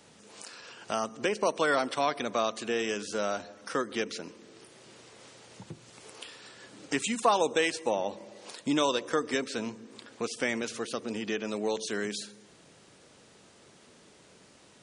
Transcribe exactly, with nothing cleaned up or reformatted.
Uh, the baseball player I'm talking about today is uh, Kirk Gibson. If you follow baseball, you know that Kirk Gibson was famous for something he did in the World Series.